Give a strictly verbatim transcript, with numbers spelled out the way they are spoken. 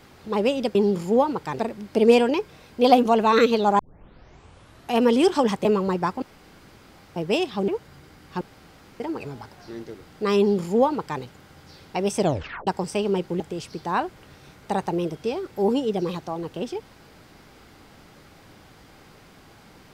Mai be ida pin rua makan. Primeiro ne nila involve ang helora. Eh maliur haul hate mang mai bakon. Mai be haul ne. Haul pera mag mai bakon. Nain rua makan. Mai be sero. Da consegue mai pulir te hospital. Tratamento te. Ohi ida mai hatona case.